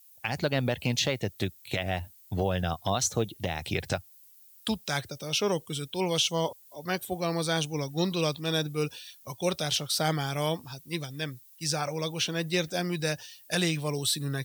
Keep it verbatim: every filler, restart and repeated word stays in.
átlagemberként sejtettük-e volna azt, hogy Deák írta? Tudták, tehát a sorok között olvasva a megfogalmazásból, a gondolatmenetből a kortársak számára, hát nyilván nem kizárólagosan egyértelmű, de elég valószínűnek